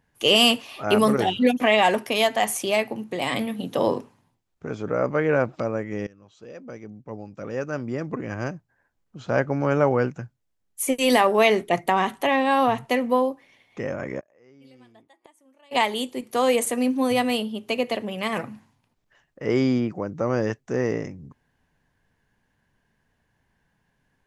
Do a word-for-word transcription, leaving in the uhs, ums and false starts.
¿Qué? Y Ah, pero montabas eso, los regalos que ella te hacía de cumpleaños y todo. pero eso era para que, la- para que, no sé, para que, para montarla ella también, porque ajá, tú sabes cómo es la vuelta. Sí, la vuelta, estabas tragado hasta el bowl. Que va, que- Y le ey, mandaste hasta hacer un regalito y todo, y ese mismo día me dijiste que terminaron. ey, cuéntame de este.